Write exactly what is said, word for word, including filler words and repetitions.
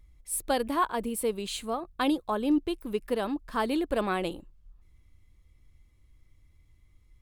स्पर्धाआधीचे विश्व आणि ऑलिम्पिक विक्रम खालीलप्रमाणे